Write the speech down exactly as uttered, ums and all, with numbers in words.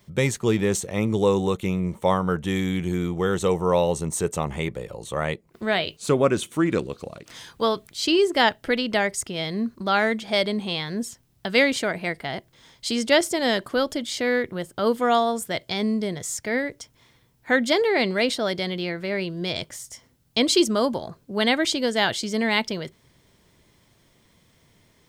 basically this Anglo-looking farmer dude who wears overalls and sits on hay bales, right? Right. So what does Frida look like? Well, she's got pretty dark skin, large head and hands, a very short haircut. She's dressed in a quilted shirt with overalls that end in a skirt. Her gender and racial identity are very mixed. And she's mobile. Whenever she goes out, she's interacting with